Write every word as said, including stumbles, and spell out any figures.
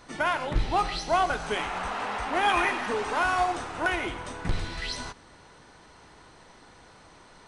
Battle looks promising. We're into round three.